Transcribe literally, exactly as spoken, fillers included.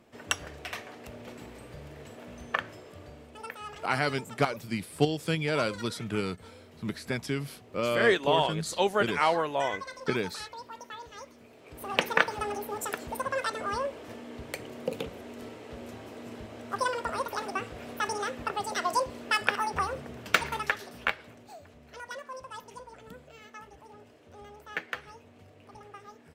I haven't gotten to the full thing yet. I've listened to some extensive uh, It's very long. Portions. It's over an it hour long. It is.